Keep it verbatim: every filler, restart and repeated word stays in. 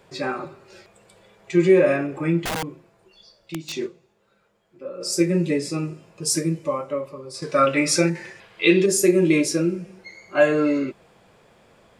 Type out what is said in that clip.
channel. Today I am going to teach you the second lesson, the second part of our sitar lesson. In this second lesson, I will